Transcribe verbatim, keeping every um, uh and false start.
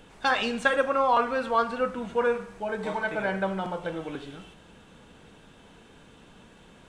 হ্যাঁ ইনসাইডে ফোনে always one zero two four এর পরে যে কোনো একটা র্যান্ডম নাম্বার থাকবে বলেছিলাম।